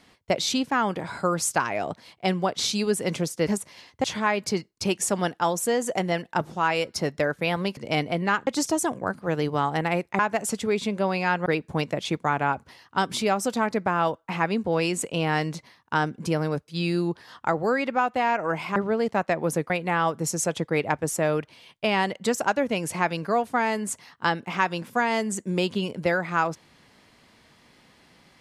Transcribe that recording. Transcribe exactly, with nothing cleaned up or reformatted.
that she found her style and what she was interested in, because they tried to take someone else's and then apply it to their family, and, and not, it just doesn't work really well. And I, I have that situation going on. Great point that she brought up. Um, she also talked about having boys and um, dealing with, you are worried about that, or ha- I really thought that was a great, now this is such a great episode. And just other things, having girlfriends, um, having friends, making their house